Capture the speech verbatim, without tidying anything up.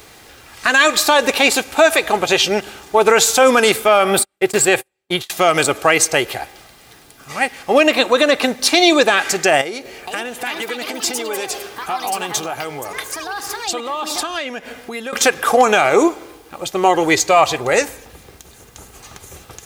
And outside the case of perfect competition, where there are so many firms, it's as if each firm is a price taker. All right? And we're going, to, we're going to continue with that today, and in fact, you're going to continue with it uh, on into the homework. So last time, we looked at Cournot. That was the model we started with.